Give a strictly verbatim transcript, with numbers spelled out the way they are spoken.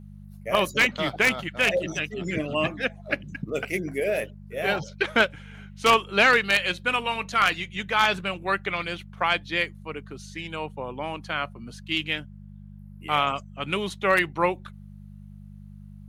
Guys, oh, thank you, thank you, thank you, thank you. Along, looking good. Yeah. Yes. So, Larry, man, it's been a long time. You you guys have been working on this project for the casino for a long time for Muskegon. Yes. Uh, a news story broke